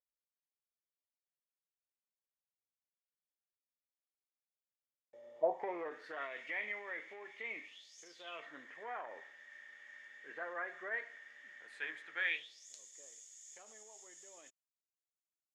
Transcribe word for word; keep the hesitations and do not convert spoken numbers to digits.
Okay, it's uh, January fourteenth, two thousand twelve. Is that right, Greg? It seems to be. Okay. Tell me what we're doing.